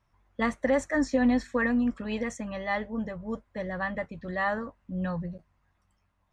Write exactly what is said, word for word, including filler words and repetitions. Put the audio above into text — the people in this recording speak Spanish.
Las tres canciones fueron incluidas en el álbum debut de la banda titulado "Noble".